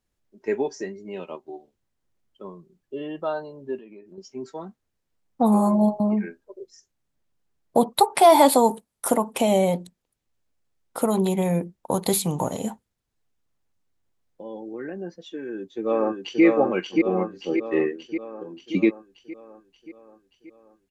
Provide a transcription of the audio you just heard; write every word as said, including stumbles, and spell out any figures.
데브옵스 엔지니어라고 좀 일반인들에게는 생소한 그런 어, 일을 하고 있어. 어떻게 해서 그렇게 그런 일을 얻으신 거예요? 어, 원래는 사실 제가 기계공을 전공을 해서 이제 좀 기계